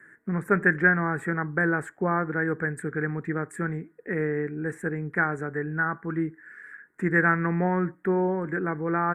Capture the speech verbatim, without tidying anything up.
Nonostante il Genoa sia una bella squadra, io penso che le motivazioni e l'essere in casa del Napoli tireranno molto la volata